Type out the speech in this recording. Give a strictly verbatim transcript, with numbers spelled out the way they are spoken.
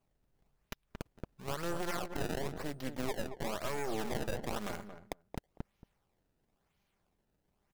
Nyɔnuvi la ƒo ŋuti didi exɔ eye wònɔ exɔ me.